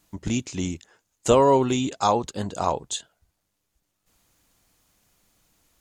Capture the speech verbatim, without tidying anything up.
Completely, thoroughly, out and out.